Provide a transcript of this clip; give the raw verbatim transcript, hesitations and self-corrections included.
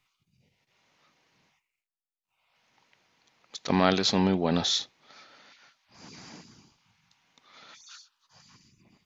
Los tamales son muy buenos.